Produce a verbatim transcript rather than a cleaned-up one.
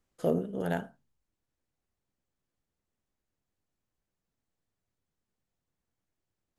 Comme- Voilà.